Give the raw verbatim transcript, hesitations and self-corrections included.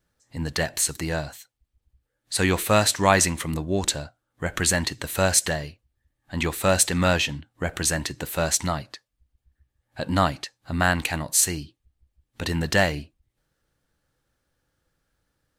in the depths of the earth. So your first rising from the water represented the first day, and your first immersion represented the first night. At night a man cannot see, but in the day